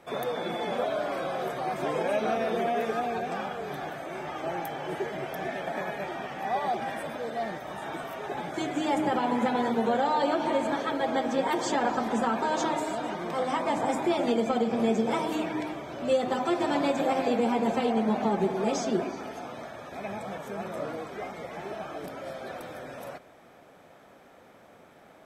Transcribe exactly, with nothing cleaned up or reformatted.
امتياز تبع من زمن المباراة يحرز محمد مجدي أفشة رقم تسعة عشر الهدف الثاني لفريق النادي الأهلي ليتقدم النادي الأهلي بهدفين مقابل لا شيء.